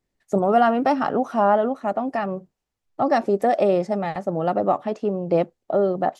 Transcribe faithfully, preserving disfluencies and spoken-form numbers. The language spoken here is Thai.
สมมติเวลามิ้นไปหาลูกค้าแล้วลูกค้าต้องการต้องการฟีเจอร์ A ใช่ไหมสมมติเราไปบอกให้ทีมเดฟเออแบบ